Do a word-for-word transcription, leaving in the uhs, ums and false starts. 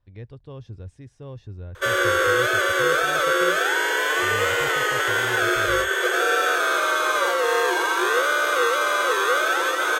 גט אותו, שזה הסיסו, שזה הסיסו,